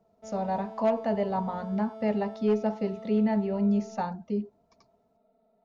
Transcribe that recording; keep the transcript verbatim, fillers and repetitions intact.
la raccolta della manna per la chiesa feltrina di Ognissanti.